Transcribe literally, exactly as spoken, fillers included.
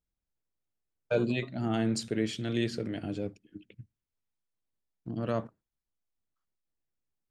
Nostalgic, हाँ, inspirational, ये सब में आ जाती है। और आप?